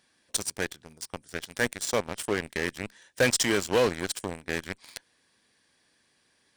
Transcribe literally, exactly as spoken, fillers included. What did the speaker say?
participated in this conversation. Thank you so much for engaging. Thanks to you as well, Joost, for engaging.